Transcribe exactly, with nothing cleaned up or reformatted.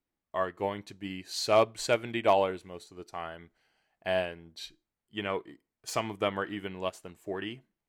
are going to be sub seventy dollars most of the time. And, you know, some of them are even less than forty dollars.